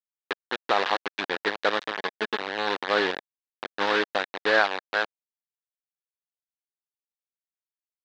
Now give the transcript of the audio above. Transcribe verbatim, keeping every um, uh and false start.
على حرف الميتين ده مثلا من هو صغير إن هو يطلع شجاع وفاهم